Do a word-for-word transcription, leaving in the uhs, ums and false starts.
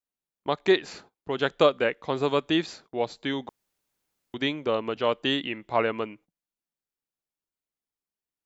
Markets projected that Conservatives was still holding the majority in Parliament.